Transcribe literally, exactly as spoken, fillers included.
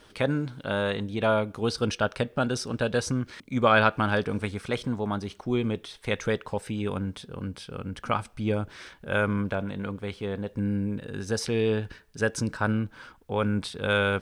kennen. Äh, in jeder größeren Stadt kennt man das unterdessen. Überall hat man halt irgendwelche Flächen, wo man sich cool mit Fairtrade-Coffee und, und, und Craft-Bier ähm, dann in irgendwelche netten Sessel setzen kann und äh,